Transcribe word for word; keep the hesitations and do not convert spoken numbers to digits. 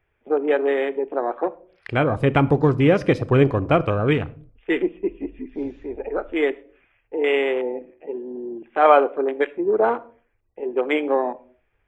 Dos días de, de trabajo. Claro, hace tan pocos días que se pueden contar todavía. Sí, sí, sí, sí, sí, sí, así es. Eh, el sábado fue la investidura, el domingo